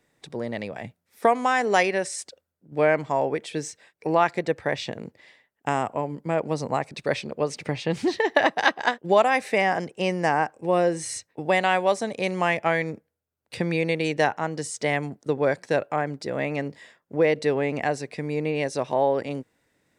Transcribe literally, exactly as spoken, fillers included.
to Berlin anyway. From my latest wormhole, which was like a depression, uh, or it wasn't like a depression, it was depression. What I found in that was when I wasn't in my own community that understand the work that I'm doing and we're doing as a community as a whole in